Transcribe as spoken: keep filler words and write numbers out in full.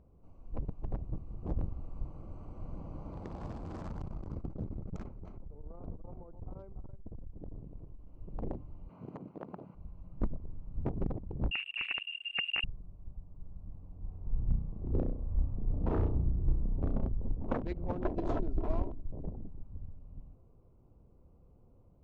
Bighorn edition as well.